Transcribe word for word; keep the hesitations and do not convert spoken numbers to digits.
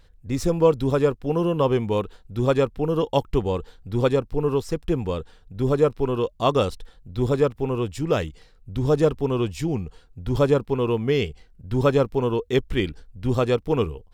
December দুহাজার পনেরো November, দুহাজার পনেরো অক্টোবর, দুহাজার পনেরো সেপ্টেম্বর, দুহাজার পনেরো আগস্ট, দুহাজার পনেরো জুলাই, দুহাজার পনেরো জুন, দুহাজার পনেরো মে, দুহাজার পনেরো এপ্রিল, দুহাজার পনেরো